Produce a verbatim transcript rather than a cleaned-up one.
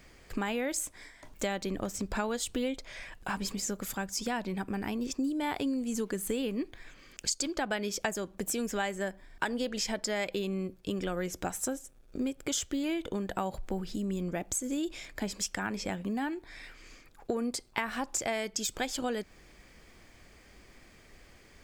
Myers, der den Austin Powers spielt, habe ich mich so gefragt, so, ja, den hat man eigentlich nie mehr irgendwie so gesehen. Stimmt aber nicht, also beziehungsweise angeblich hat er in Inglourious Basterds mitgespielt und auch Bohemian Rhapsody, kann ich mich gar nicht erinnern. Und er hat äh, die Sprechrolle